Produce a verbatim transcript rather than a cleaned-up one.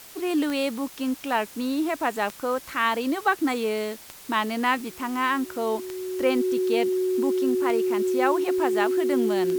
Railway booking क्लार्कनि हेफाजाबखौ थारैनो बाख्नायो, मानोना बिथाङा आंखौ ट्रेन टिकेट बुकिं फारिखान्थियाव हेफाजाब होदोंमोन।